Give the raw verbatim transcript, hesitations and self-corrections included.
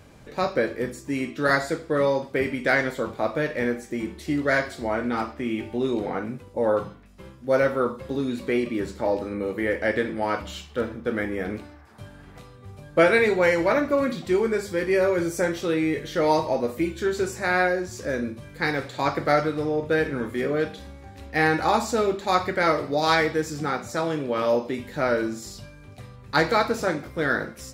puppet. It's the Jurassic World baby dinosaur puppet, and it's the T-Rex one, not the blue one, or whatever Blue's baby is called in the movie. I, I didn't watch D Dominion. But anyway, what I'm going to do in this video is essentially show off all the features this has and kind of talk about it a little bit and review it. And also talk about why this is not selling well, because I got this on clearance.